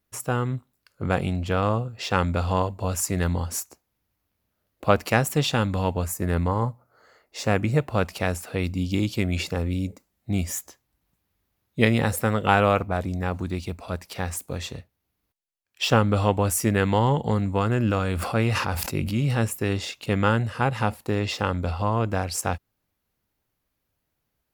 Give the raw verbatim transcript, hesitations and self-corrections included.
هستم و اینجا شنبه ها با سینماست. پادکست شنبه ها با سینما شبیه پادکست های دیگه‌ای که میشنوید نیست. یعنی اصلا قرار بر این نبوده که پادکست باشه. شنبه ها با سینما عنوان لایو های هفتگی هستش که من هر هفته شنبه ها در صفحه